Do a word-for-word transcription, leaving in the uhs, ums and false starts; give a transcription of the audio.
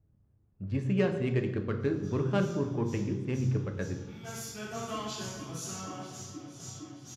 ஜிசியா சேகரிக்கப்பட்டு புர்ஹான்பூர் கோட்டையில் சேமிக்கப்பட்டது.